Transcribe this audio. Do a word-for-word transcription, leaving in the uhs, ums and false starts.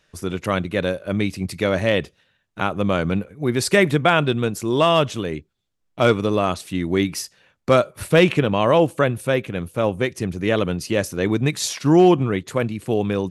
that are trying to get a, a meeting to go ahead at the moment. We've escaped abandonments largely over the last few weeks, but Fakenham, our old friend Fakenham, fell victim to the elements yesterday with an extraordinary twenty-four mil